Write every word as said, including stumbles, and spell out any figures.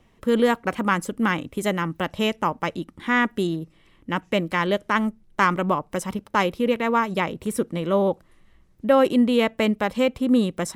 เพื่อเลือกรัฐบาลชุดใหม่ที่จะนำประเทศต่อไปอีกห้าปีนับเป็นการเลือกตั้งตามระบอบประชาธิปไตยที่เรียกได้ว่าใหญ่ที่สุดในโลกโดยอินเดียเป็นประเทศที่มีประช